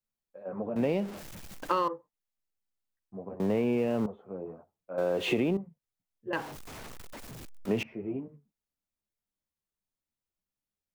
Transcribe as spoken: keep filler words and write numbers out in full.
آه، مغنية اه. مغنية مصرية. آه، شيرين. لا. مش شيرين.